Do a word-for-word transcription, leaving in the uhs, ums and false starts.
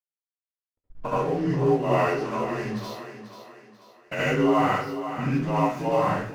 Our only hope lies in our wings, and alas, we cannot fly.